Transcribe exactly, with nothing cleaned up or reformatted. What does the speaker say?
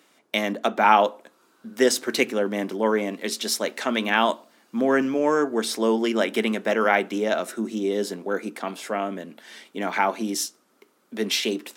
and about this particular Mandalorian is just like coming out more and more. We're slowly like getting a better idea of who he is and where he comes from, and you know how he's been shaped